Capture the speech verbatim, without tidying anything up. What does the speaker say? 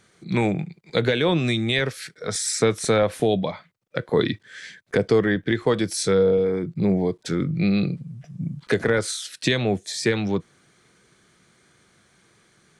ну, оголенный нерв социофоба такой, который приходится, ну, вот, как раз в тему всем вот